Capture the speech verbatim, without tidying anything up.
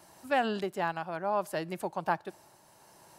väldigt gärna höra av sig. Ni får kontakt